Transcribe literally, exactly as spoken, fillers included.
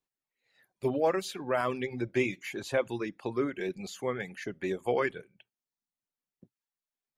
The water surrounding the beach is heavily polluted and swimming should be avoided.